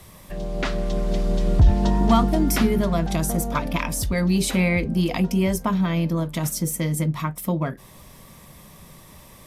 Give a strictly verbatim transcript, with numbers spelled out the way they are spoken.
Welcome to the Love Justice Podcast, where we share the ideas behind Love Justice's impactful work.